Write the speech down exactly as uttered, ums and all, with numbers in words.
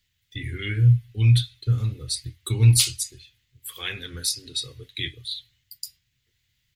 Die Höhe und der Anlass liegt grundsätzlich im freien Ermessen des Arbeitgebers.